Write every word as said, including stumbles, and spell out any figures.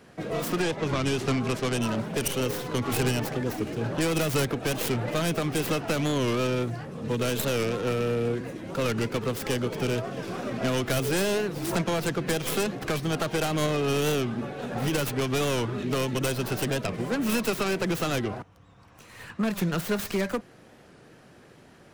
Studiuję w Poznaniu, jestem wrocławianinem. Pierwszy raz w konkursie wieniawskiego i od razu jako pierwszy. Pamiętam pięć lat temu e, bodajże e, kolegę Koprowskiego, który miał okazję występować jako pierwszy. W każdym etapie rano e, widać go było do bodajże trzeciego etapu, więc życzę sobie tego samego. Marcin Ostrowski jako